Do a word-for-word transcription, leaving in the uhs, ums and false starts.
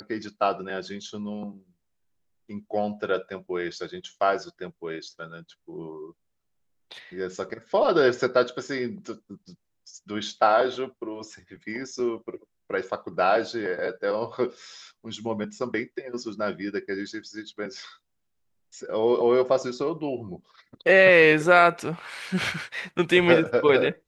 acreditado, né? A gente não encontra tempo extra, a gente faz o tempo extra, né? Tipo, só que é foda, você tá, tipo assim, do, do estágio pro serviço, pro, pra faculdade, é até um, uns momentos são bem tensos na vida, que a gente simplesmente... Ou, ou eu faço isso ou eu durmo. É, exato. Não tem muita escolha.